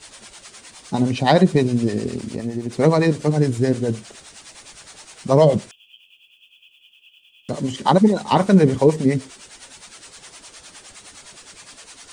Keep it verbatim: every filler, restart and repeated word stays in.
أنا مش عارف ال يعني اللي بيتفرّجوا عليه بيتفرّجوا عليه إزاي بجد؟ ده رعب. لأ مش عارف أنا عارفة أنا اللي بيخوّفني إيه؟